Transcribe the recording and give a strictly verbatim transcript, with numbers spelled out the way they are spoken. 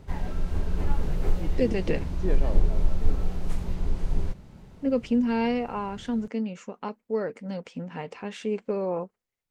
对对对，介绍一下那个平台啊，上次跟你说 Upwork 那个平台，它是一个